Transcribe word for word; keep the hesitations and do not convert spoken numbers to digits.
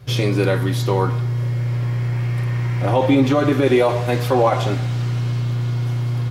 machines that I've restored. I hope you enjoyed the video. Thanks for watching.